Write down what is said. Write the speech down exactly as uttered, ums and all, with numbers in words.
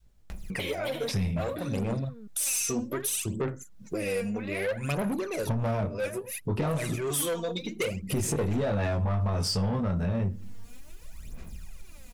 Criada, sim. Ela também é uma super, super é, mulher maravilha mesmo. Uma, leva, o que ela usa o nome que tem. Que seria, né, uma amazona, né?